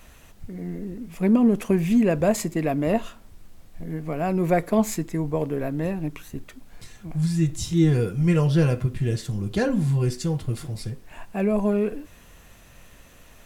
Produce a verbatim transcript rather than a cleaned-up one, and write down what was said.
Euh, vraiment, notre vie là-bas, c'était la mer. Euh, voilà, nos vacances, c'était au bord de la mer, et puis c'est tout. Vous étiez euh, mélangé à la population locale ou vous restiez entre Français ? Alors, euh,